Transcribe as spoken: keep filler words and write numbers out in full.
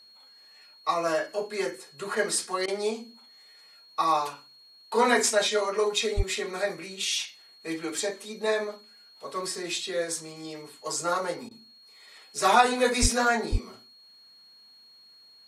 ale opět duchem spojení a konec našeho odloučení už je mnohem blíž, než byl před týdnem, potom se ještě zmíním v oznámení. Zahájíme vyznáním.